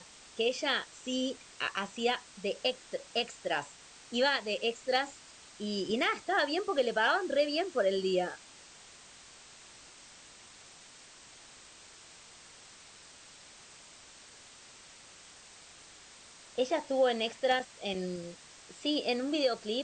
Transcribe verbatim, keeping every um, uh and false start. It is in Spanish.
que ella sí hacía de extras. Iba de extras y, y nada, estaba bien porque le pagaban re bien por el día. Ella estuvo en extras en... Sí, en un videoclip